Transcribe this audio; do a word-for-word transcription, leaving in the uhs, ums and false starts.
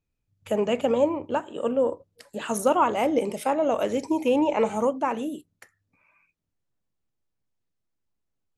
كان ده كمان لا يقول له، يحذره على الاقل، انت فعلا لو اذيتني تاني انا هرد عليك.